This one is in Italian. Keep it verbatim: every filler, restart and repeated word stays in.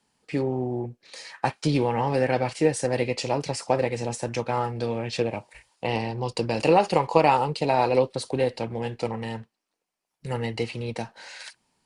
più attivo, no? Vedere la partita e sapere che c'è l'altra squadra che se la sta giocando, eccetera. È molto bello. Tra l'altro ancora anche la, la lotta a scudetto al momento non è, non è definita.